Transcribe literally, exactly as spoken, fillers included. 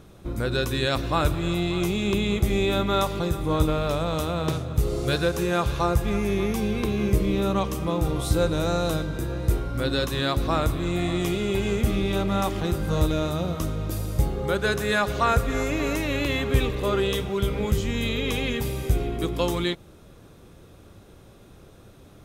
مدد يا حبيبي يا ماحي الظلام، مدد يا حبيبي يا رحمة وسلام، مدد يا حبيبي يا ماحي الظلام، مدد يا حبيبي القريب المجيب بقول